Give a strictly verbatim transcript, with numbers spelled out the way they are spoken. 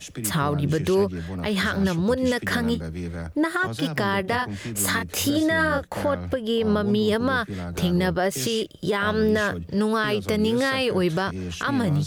ꯁꯥꯎꯔꯤꯕꯗꯨ ꯑꯩꯍꯥꯛꯅ ꯃꯨꯟꯅ ꯈꯪꯏ꯫ ꯅꯍꯥꯛꯀꯤ ꯀꯥꯔꯗ ꯁꯥꯊꯤꯅ ꯈꯣꯠꯄꯒꯤ ꯃꯃꯤ ꯑꯃ ꯊꯦꯡꯅꯕ ꯑꯁꯤ ꯌꯥꯝꯅ ꯅꯨꯡꯉꯥꯏꯇꯅꯤꯡꯉꯥꯏ ꯑꯣꯏꯕ ꯑꯃꯅꯤ꯫